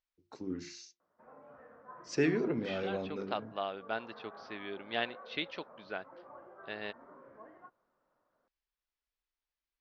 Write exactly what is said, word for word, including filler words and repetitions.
Kuş. Seviyorum ya Kuşlar çok hayvanları. tatlı abi. Ben de çok seviyorum. Yani şey çok güzel. Ee,